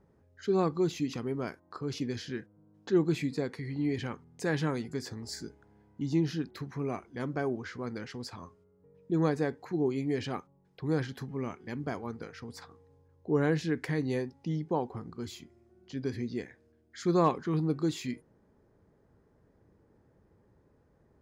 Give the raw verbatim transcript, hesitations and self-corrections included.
说到歌曲小美满，可喜的是这首歌曲在 Q Q 音乐上再上一个层次，已经是突破了两百五十万的收藏。另外在酷狗音乐上同样是突破了两百万的收藏，果然是开年第一爆款歌曲，值得推荐。说到周深的歌曲，